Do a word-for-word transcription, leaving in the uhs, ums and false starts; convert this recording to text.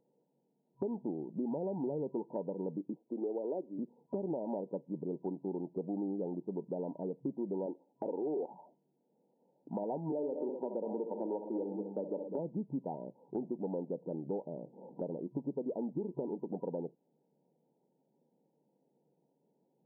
Tentu, di malam Lailatul Qadar lebih istimewa lagi karena malaikat Jibril pun turun ke bumi yang disebut dalam ayat itu dengan Ar-Ruh. Malam Lailatul Qadar merupakan waktu yang mustajab bagi kita untuk memanjatkan doa. Karena itu kita dianjurkan untuk memperbanyak